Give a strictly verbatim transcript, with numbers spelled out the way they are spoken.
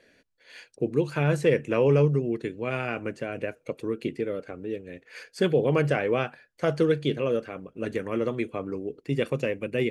กลุ่มลูกค้าเสร็จแล้วแล้วดูถึงว่ามันจะ adapt กับธุรกิจที่เราจะทำได้ยังไงซึ่งผมก็มั่นใจว่าถ้าธุรกิจถ้าเราจะทำอะเราอย่างน้อยเราต้องมีความรู้ที่จะเข้าใจมันได้